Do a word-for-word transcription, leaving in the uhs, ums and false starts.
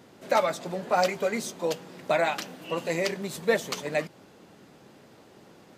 Estabas como un pajarito arisco para proteger mis besos en la...